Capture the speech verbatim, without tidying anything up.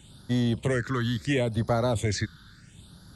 η προεκλογική αντιπαράθεση